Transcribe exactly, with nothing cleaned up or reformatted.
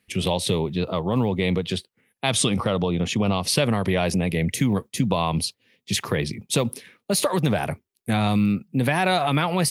which was also a run rule game, but just absolutely incredible. You know, she went off seven R B Is in that game, two two bombs, just crazy. So let's start with Nevada. Um, Nevada, a Mountain West